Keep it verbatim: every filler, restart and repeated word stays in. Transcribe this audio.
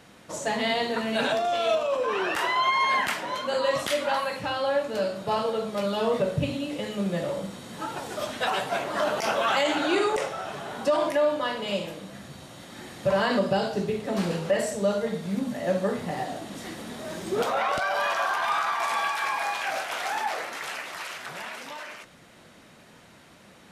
The hand underneath the table. The lipstick on the collar, the bottle of Merlot, the piggy in the middle. And you don't know my name, but I'm about to become the best lover you've ever had.